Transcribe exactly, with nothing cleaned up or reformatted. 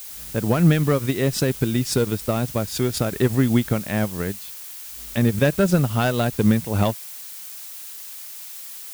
that one member of the S A Police Service dies by suicide every week on average. And if that doesn't highlight the mental health